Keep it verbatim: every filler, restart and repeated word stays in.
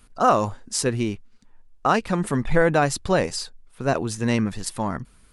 "Oh," said he, "I come from Paradise Place," for that was the name of his farm.